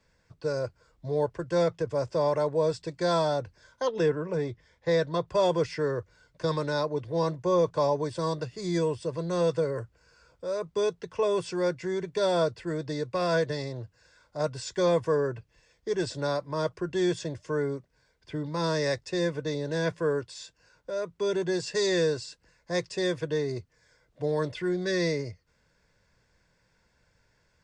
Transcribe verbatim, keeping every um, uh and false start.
The more productive I thought I was to God, I literally had my publisher coming out with one book always on the heels of another. Uh, but the closer I drew to God through the abiding, I discovered it is not my producing fruit through my activity and efforts, uh, but it is His activity born through me.